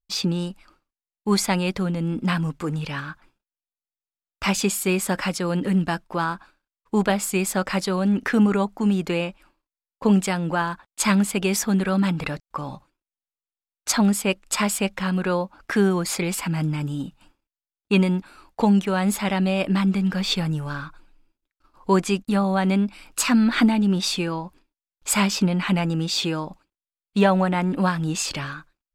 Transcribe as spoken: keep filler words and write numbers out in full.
심히 우상의 도는 나무뿐이라. 다시스에서 가져온 은박과 우바스에서 가져온 금으로 꿈이 돼 공장과 장색의 손으로 만들었고 청색 자색 감으로 그 옷을 삼았나니 이는 공교한 사람의 만든 것이오니와 오직 여호와는 참 하나님이시요 사시는 하나님이시요 영원한 왕이시라.